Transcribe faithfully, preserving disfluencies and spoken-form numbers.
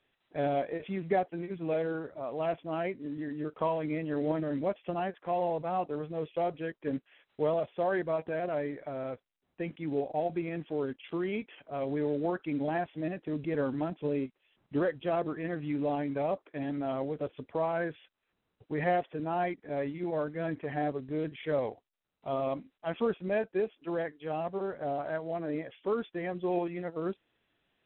Uh, if you've got the newsletter uh, last night, you're, you're calling in, you're wondering, what's tonight's call all about? There was no subject. And, well, sorry about that. I uh, think you will all be in for a treat. Uh, we were working last minute to get our monthly direct jobber interview lined up. And uh, with a surprise we have tonight, uh, you are going to have a good show. Um, I first met this direct jobber uh, at one of the first Amsoil University